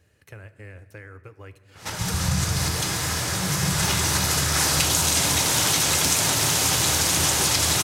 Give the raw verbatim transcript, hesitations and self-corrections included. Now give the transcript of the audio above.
kind of eh, there, but like.